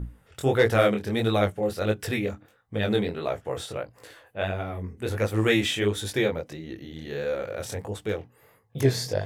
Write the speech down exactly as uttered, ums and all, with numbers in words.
två karaktärer med lite mindre life bars, eller tre med ännu mindre life bars. Sådär. Uh, det som kallas för ratio-systemet i, i uh, S N K-spel. Just det.